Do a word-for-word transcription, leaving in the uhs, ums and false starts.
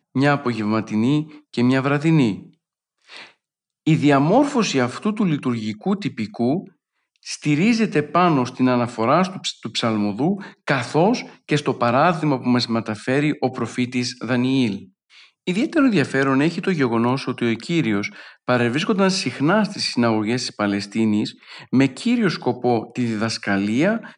μια απογευματινή και μια βραδινή. Η διαμόρφωση αυτού του λειτουργικού τυπικού στηρίζεται πάνω στην αναφορά του ψαλμοδού καθώς και στο παράδειγμα που μας μεταφέρει ο προφήτης Δανιήλ. Ιδιαίτερο ενδιαφέρον έχει το γεγονός ότι ο Κύριος παρευρίσκονταν συχνά στις συναγωγές της Παλαιστίνης με κύριο σκοπό τη διδασκαλία,